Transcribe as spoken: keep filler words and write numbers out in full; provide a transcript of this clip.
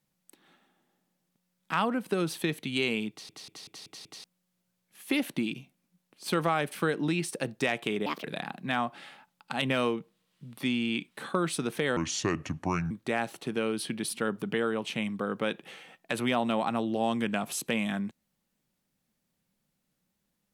Out of those fifty-eight, fifty survived for at least a decade after that. Now, I know the curse of the Pharaoh is said to bring death to those who disturb the burial chamber, but as we all know, on a long enough span,